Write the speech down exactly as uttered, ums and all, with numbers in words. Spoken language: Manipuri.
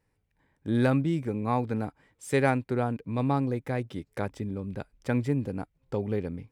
ꯂꯝꯕꯤꯒ ꯉꯥꯎꯗꯅ ꯁꯦꯔꯥꯟ ꯇꯨꯔꯥꯟ ꯃꯃꯥꯡ ꯂꯩꯀꯥꯏꯒꯤ ꯀꯥꯆꯤꯟꯂꯣꯝꯗ ꯆꯪꯖꯤꯟꯗꯅ ꯇꯧ ꯂꯩꯔꯝꯃꯦ꯫